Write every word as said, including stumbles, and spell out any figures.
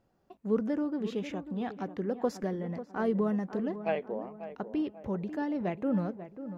වෘද්ධ රෝග විශේෂඥ අතුල කොස්ගල්ලන. ආයුබෝවන් අතුල. අපි පොඩි කාලේ වැටුනොත්